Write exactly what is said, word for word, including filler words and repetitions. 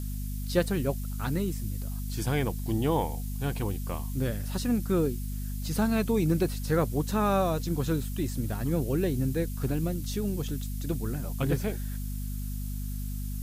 지하철역 안에 있습니다. 지상엔 없군요. 생각해보니까. 네, 사실은 그 지상에도 있는데 제가 못 찾은 것일 수도 있습니다. 아니면 원래 있는데 그날만 치운 것일지도 몰라요. 근데 생...